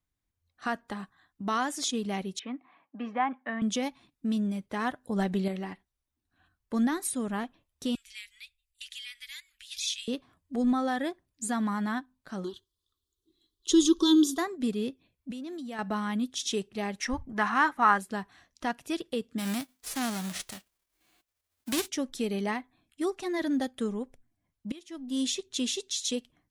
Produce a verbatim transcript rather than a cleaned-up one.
Hatta bazı şeyler için bizden önce minnettar olabilirler. Bundan sonra kendilerini ilgilendiren bir şeyi bulmaları zamana kalır. Çocuklarımızdan biri benim yabani çiçekler çok daha fazla takdir etmemi sağlamıştır. Birçok kereler yol kenarında durup birçok değişik çeşit çiçek